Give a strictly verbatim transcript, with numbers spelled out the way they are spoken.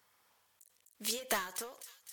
Vietato